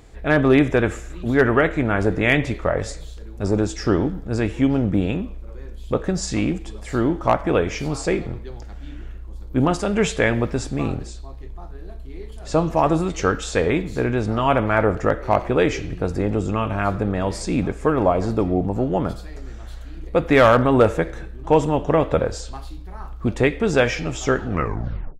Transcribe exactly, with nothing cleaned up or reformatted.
And I believe that if we are to recognize that the Antichrist, as it is true, is a human being, but conceived through copulation with Satan, we must understand what this means. Some fathers of the church say that it is not a matter of direct copulation, because the angels do not have the male seed that fertilizes the womb of a woman, but they are malefic cosmocrotores, who take possession of certain